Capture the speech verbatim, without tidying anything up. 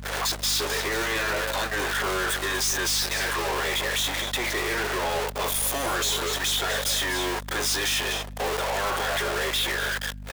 So the area under the curve is this integral right here. So you can take the integral of force with respect to position, or the r vector right here,